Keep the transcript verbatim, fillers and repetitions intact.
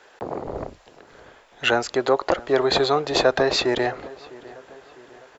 женский доктор первый сезон десятая серия